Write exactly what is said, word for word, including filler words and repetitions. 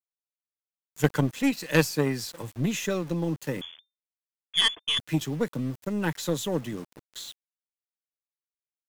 The Complete Essays of Michel de Montaigne. Peter Wickham for Naxos Audiobooks.